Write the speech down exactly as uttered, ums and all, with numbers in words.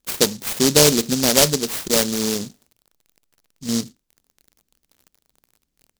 طب في ده الاتنين مع بعض بس يعني مم.